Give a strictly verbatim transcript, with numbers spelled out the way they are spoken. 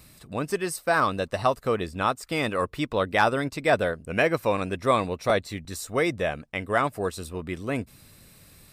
Once it is found that the health code is not scanned or people are gathering together, the megaphone on the drone will try to dissuade them and ground forces will be linked.